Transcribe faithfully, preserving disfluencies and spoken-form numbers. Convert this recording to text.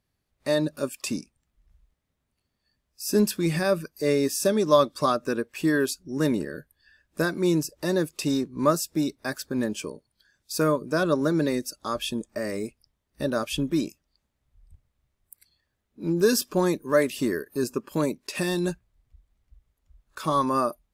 n of t. Since we have a semi-log plot that appears linear, that means n of t must be exponential. So that eliminates option A and option B. This point right here is the point ten comma